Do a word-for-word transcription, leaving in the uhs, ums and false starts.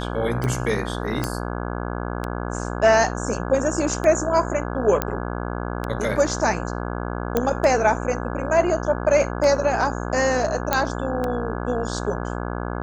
ou entre os pés, é isso? Uh, sim, pões assim os pés um à frente do outro. Okay. E depois tens uma pedra à frente do primeiro e outra pedra à, uh, atrás do, do segundo.